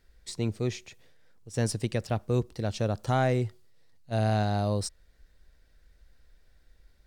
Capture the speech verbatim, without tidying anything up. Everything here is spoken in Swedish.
först. Och sen så fick jag trappa upp till att köra thai. Uh, och